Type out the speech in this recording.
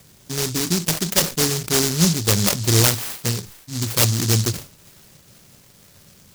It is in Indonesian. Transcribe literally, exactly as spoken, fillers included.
bunuh diri, tapi kok puing-puingnya juga nggak jelas bisa diidentifikasi